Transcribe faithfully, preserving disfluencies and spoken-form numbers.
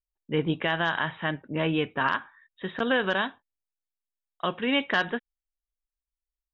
dedicada a Sant Gaietà, se celebra el primer cap de